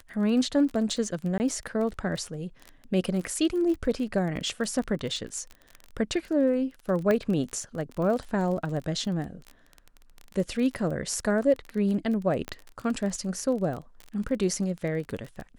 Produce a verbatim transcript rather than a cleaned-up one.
arranged on bunches of nice curled parsley, make an exceedingly pretty garnish for supper dishes, particularly for white meats like boiled fowl à la béchamel. The three colours, scarlet, green and white, contrasting so well and producing a very good effect.